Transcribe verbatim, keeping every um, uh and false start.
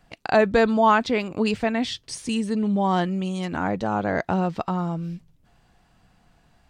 I've been watching, we finished season one, me and our daughter, of um